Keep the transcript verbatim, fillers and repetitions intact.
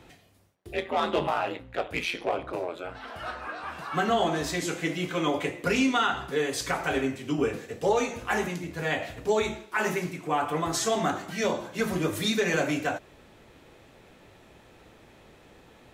E quando mai capisci qualcosa? Ma no, nel senso che dicono che prima eh, scatta alle ventidue, e poi alle ventitré, e poi alle ventiquattro, ma insomma, io, io voglio vivere la vita.